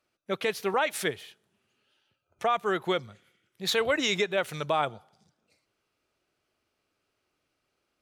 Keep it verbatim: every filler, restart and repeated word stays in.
He'll catch the right fish. Proper equipment. You say, where do you get that from the Bible?